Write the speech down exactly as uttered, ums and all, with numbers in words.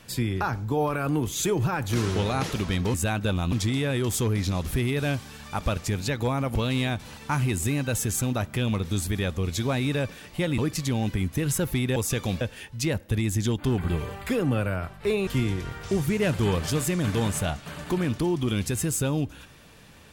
Agora no seu rádio. Olá, tudo bem? Bom dia, eu sou Reginaldo Ferreira. A partir de agora, banha a resenha da sessão da Câmara dos Vereadores de Guaíra, realizada noite de ontem, terça-feira, você acompanha, dia treze de outubro. Câmara em que o vereador José Mendonça comentou durante a sessão